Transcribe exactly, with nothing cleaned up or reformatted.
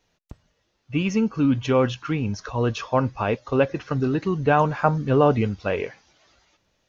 These include George Green's College Hornpipe collected from the Little Downham Melodeon Player.